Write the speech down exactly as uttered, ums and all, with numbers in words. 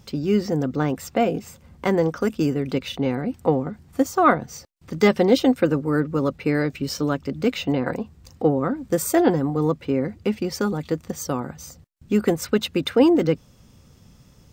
to use in the blank space, and then click either Dictionary or Thesaurus. The definition for the word will appear if you selected Dictionary, or the synonym will appear if you selected Thesaurus. You can switch between the dictionary